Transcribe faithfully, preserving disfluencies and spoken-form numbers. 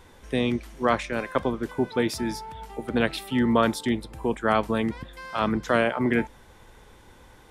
thing, Russia, and a couple of other cool places over the next few months, doing some cool traveling, um, and try. I'm gonna